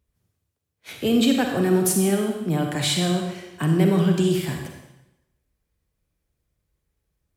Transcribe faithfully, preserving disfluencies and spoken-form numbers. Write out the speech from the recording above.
Jenže pak onemocněl, měl kašel a nemohl dýchat.